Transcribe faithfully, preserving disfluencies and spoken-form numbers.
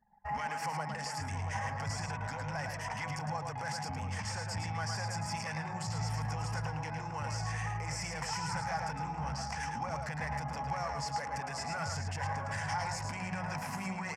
Running from my destiny and pursue a good life. Give the world the best of me. Certainly my certainty and nuisance for those that don't get nuance. A C F shoes, I got the new ones. Well connected, the well respected. It's not subjective. High speed on the freeway.